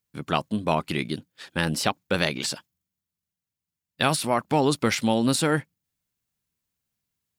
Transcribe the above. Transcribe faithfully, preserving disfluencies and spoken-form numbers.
platen bak ryggen, med en kjapp bevegelse. Jeg har svart på alle spørsmålene, sir.